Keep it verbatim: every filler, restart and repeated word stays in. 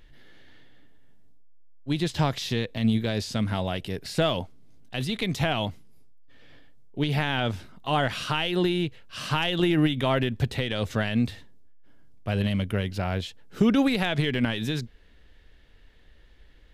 We just talk shit and you guys somehow like it. So, as you can tell, we have our highly, highly regarded potato friend by the name of Greg Zaj. Who do we have here tonight? Is this...